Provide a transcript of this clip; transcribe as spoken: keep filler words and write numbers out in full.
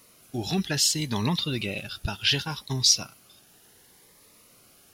ou remplacé dans l'entre-deux-guerres par Gérard Ansart.